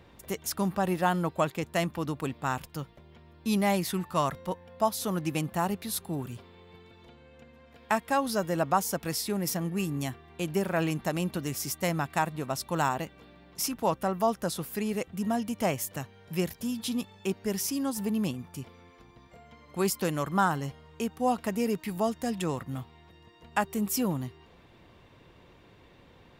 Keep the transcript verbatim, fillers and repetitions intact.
scompariranno qualche tempo dopo il parto. I nei sul corpo possono diventare più scuri. A causa della bassa pressione sanguigna e del rallentamento del sistema cardiovascolare, si può talvolta soffrire di mal di testa, vertigini e persino svenimenti. Questo è normale e può accadere più volte al giorno. Attenzione!